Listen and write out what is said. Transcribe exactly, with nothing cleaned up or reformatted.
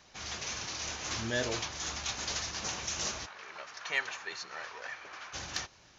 metal. I don't know if the camera's facing the right way.